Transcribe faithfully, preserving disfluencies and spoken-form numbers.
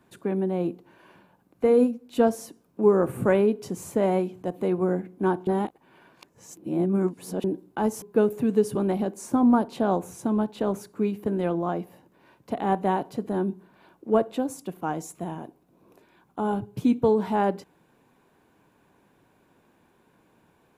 discriminate. They just were afraid to say that they were not that. And I go through this when they had so much else, so much else grief in their life. To add that to them, what justifies that? Uh, people had